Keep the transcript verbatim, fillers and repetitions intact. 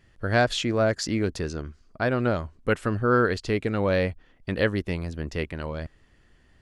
Perhaps she lacks egotism. I don't know, but from her is taken away, and everything has been taken away.